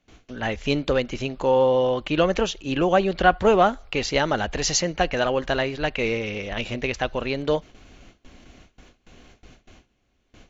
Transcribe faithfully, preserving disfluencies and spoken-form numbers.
la de ciento veinticinco kilómetros, y luego hay otra prueba que se llama la trescientos sesenta, que da la vuelta a la isla, que hay gente que está corriendo.